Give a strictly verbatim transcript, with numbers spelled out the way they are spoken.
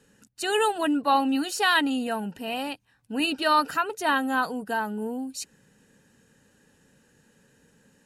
จูรุมุนปองมิวชานียองเพงุยเปียวคำจางาอูกางู